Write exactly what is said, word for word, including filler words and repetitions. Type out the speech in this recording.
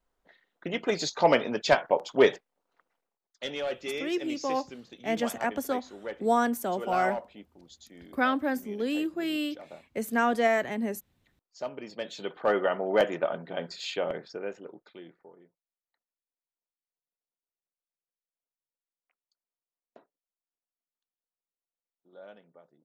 Could you please just comment in the chat box with any ideas, Three any people, systems that you and just episode one so far. Crown Prince Li Hui is now dead, and his. Somebody's mentioned a program already that I'm going to show, so there's a little clue for you. Learning buddies.